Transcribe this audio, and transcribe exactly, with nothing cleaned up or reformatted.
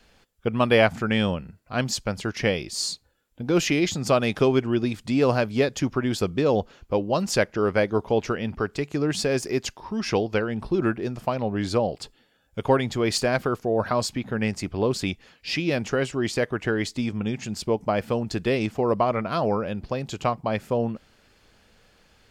Good Monday afternoon. I'm Spencer Chase. Negotiations on a COVID relief deal have yet to produce a bill, but one sector of agriculture in particular says it's crucial they're included in the final result. According to a staffer for House Speaker Nancy Pelosi, she and Treasury Secretary Steve Mnuchin spoke by phone today for about an hour and plan to talk by phone